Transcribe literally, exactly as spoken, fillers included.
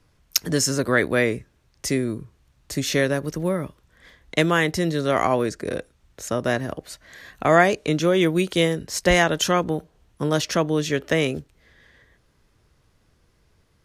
this is a great way to to share that with the world. And my intentions are always good, so that helps. All right, enjoy your weekend. Stay out of trouble, unless trouble is your thing.